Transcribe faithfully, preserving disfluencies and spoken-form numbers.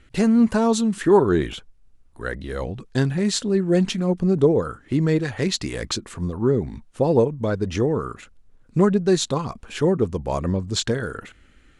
Ten thousand furies!" Greg yelled, and hastily wrenching open the door, he made a hasty exit from the room, followed by the jurors. Nor did they stop, short of the bottom of the stairs.